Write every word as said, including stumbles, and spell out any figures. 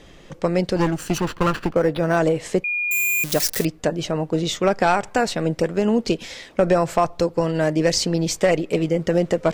L'accorpamento dell'ufficio scolastico regionale effettivamente già scritta, diciamo così, sulla carta. Siamo intervenuti, lo abbiamo fatto con diversi ministeri, evidentemente